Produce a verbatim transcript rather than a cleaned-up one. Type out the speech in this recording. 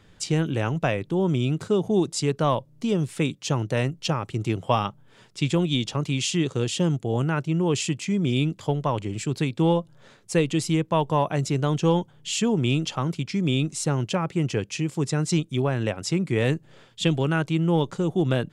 一千两百多名客户接到电费账单诈骗电话，其中以长堤市和圣伯纳丁诺市居民通报人数最多。在这些报告案件当中，十五名长堤居民向诈骗者支付将近一万两千元，圣伯纳丁诺客户们